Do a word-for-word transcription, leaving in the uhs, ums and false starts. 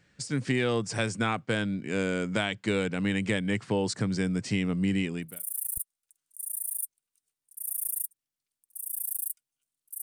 Justin Fields has not been uh, that good. I mean, again, Nick Foles comes in the team immediately better.